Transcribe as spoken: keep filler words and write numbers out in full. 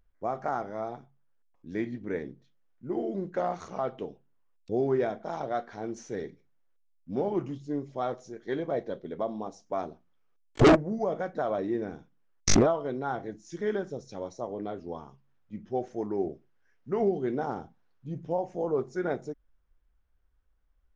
wa ka hara Ladybrand le ho nka kgato ho ya ka hara council moo re dutseng fatshe re le baetapele ba mmasepala ho bua ka taba ena ya hore na re tshireletsa setjhaba sa rona jwang diphoofolong le hore na diphoofolo tsena tse